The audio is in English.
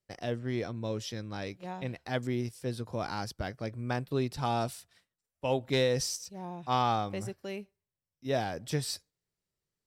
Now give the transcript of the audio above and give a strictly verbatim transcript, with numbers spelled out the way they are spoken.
every emotion, like yeah. in every physical aspect, like mentally tough, focused, yeah, um, physically, yeah, just